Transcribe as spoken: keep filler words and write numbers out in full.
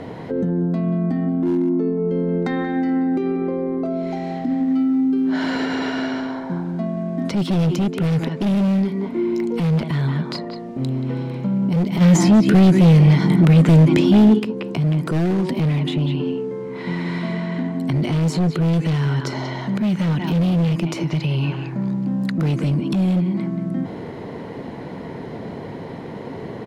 Taking a deep breath in and out. And as you breathe in, breathe in pink and gold energy. And as you breathe out, breathe out any negativity. Breathing in